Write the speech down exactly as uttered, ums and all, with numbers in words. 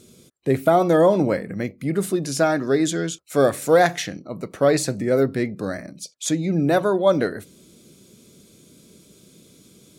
They found their own way to make beautifully designed razors for a fraction of the price of the other big brands, so you never wonder if